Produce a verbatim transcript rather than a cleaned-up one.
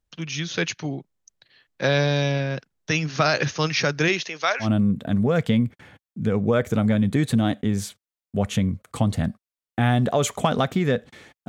disso é tipo é, tem falando de xadrez, tem vários on and, and working. The work that I'm going to do tonight is watching content, and I was quite lucky that